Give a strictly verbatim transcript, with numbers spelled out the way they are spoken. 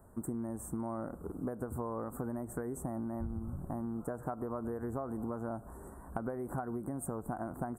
Fitness more better for, for the next race, and, and and just happy about the result. It was a, a very hard weekend, so th thanks